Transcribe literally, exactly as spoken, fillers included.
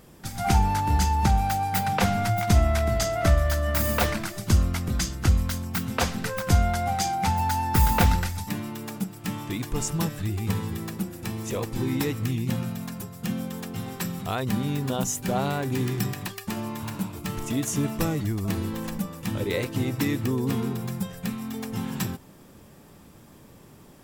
Ты посмотри, теплые дни, они настали. Птицы поют, реки бегут,